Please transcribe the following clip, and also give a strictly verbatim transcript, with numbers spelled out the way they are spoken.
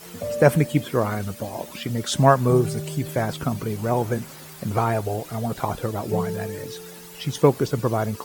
Stephanie keeps her eye on the ball. She makes smart moves that keep Fast Company relevant and viable, and I want to talk to her about why that is. She's focused on providing